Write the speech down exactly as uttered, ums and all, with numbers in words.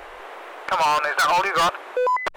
Come on, is that all you got?